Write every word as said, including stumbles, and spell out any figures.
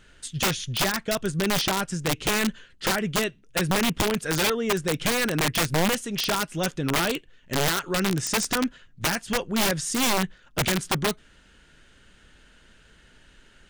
just jack up as many shots as they can, try to get as many points as early as they can, and they're just missing shots left and right and not running the system. That's what we have seen against the Brook.